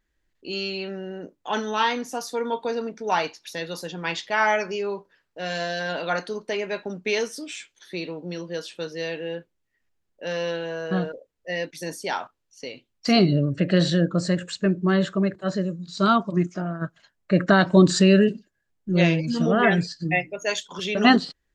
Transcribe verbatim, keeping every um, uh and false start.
E um, online só se for uma coisa muito light, percebes? Ou seja, mais cardio. Uh, agora, tudo que tem a ver com pesos, prefiro mil vezes fazer uh, ah. uh, presencial, sim. Sim, ficas, consegues perceber muito mais como é que está a ser a evolução, como é que está, o que é que está a acontecer. É, sei lá, momento, se... é, consegues corrigir no...